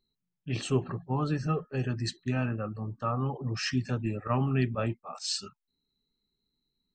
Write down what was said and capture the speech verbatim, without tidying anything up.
Il suo proposito era di spiare da lontano l'uscita di Romney By Pass.